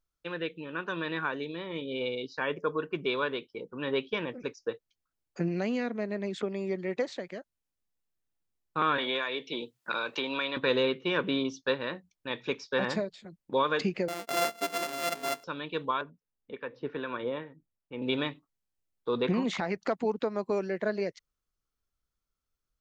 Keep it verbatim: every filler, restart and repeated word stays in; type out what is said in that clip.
में देखनी हो ना तो मैंने हाल ही में ये शाहिद कपूर की देवा देखी है। तुमने देखी है नेटफ्लिक्स पे? नहीं यार, मैंने नहीं सुनी। ये लेटेस्ट है क्या? हाँ ये आई थी, अ, तीन महीने पहले आई थी, अभी इस पे है, नेटफ्लिक्स पे है। अच्छा अच्छा। बहुत ठीक है। समय के बाद एक अच्छी फिल्म आई है हिंदी में, तो देखो। हम्म शाहिद कपूर तो मेरे को लिटरली अच्छा।